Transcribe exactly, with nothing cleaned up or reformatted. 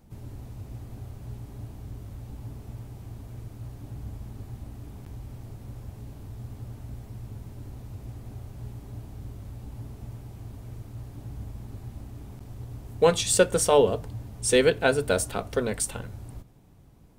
Once you set this all up, save it as a desktop for next time.